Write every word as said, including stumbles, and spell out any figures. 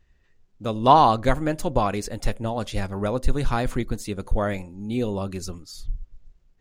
The law, governmental bodies, and technology have a relatively high frequency of acquiring neologisms.